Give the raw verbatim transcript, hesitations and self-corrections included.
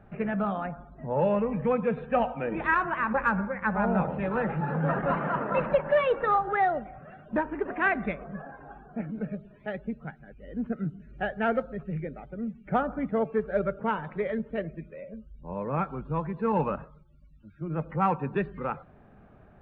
a boy. Oh, who's going to stop me? I'm, I'm, I'm, I'm, I'm oh. not serious. Mister Graythorpe, Don't look at the card, James. uh, keep quiet now, James. Uh, now, look, Mister Higginbottom, can't we talk this over quietly and sensibly? All right, we'll talk it over. As soon as I've clouted this brat.